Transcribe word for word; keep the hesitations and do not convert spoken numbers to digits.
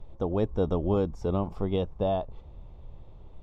the width of the wood, so don't forget that.